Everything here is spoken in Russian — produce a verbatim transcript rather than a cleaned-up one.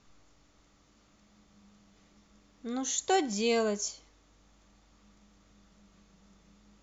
ну что делать